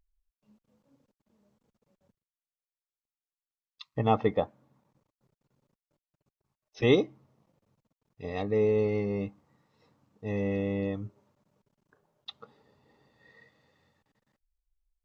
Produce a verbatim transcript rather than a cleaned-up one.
En África. ¿Sí? Eh, dale. Eh,